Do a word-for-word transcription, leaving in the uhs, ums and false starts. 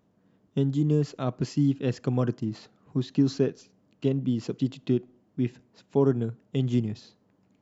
engineers are perceived as commodities whose skill sets can be substituted with foreigner engineers